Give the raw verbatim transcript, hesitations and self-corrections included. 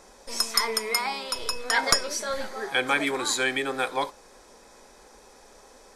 And maybe you want to zoom in on that lock.